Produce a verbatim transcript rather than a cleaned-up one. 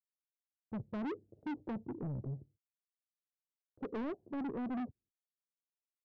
Und dann fließt Gott die Erde. Zuerst war die Erde